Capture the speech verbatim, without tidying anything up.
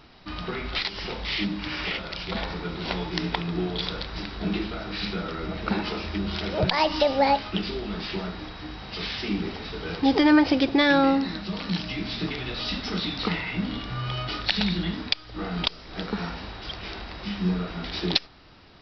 Great shot shoots uh, after the dissolving in the water and give that a stir over. It's almost like a feeling of it. Dito naman sa gitna, oh. Juice to give it a citrusy tang. Seasoning. Brown pepper. Never had to.